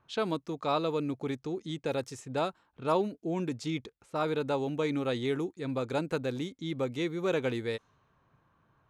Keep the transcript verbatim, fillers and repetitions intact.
ದೇಶ ಮತ್ತು ಕಾಲವನ್ನು ಕುರಿತು ಈತ ರಚಿಸಿದ ರೌಮ್ ಊಂಡ್ ಜೀಟ್ ಸಾವಿರದ ಒಂಬೈನೂರ ಏಳು, ಎಂಬ ಗ್ರಂಥದಲ್ಲಿ ಈ ಬಗ್ಗೆ ವಿವರಗಳಿವೆ.